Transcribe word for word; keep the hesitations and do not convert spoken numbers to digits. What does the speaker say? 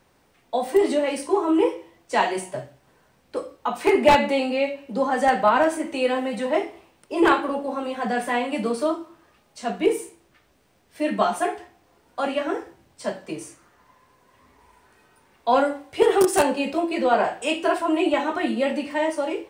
और फिर जो है इसको हमने चालीस तक, तो अब फिर गैप देंगे दो हज़ार बारह से तेरह में जो है इन आंकड़ों को हम यहाँ दर्शाएंगे दो सौ छब्बीस, फिर बासठ और यहाँ छत्तीस। और फिर हम संकेतों के द्वारा, एक तरफ हमने यहाँ पर ईयर दिखाया, सॉरी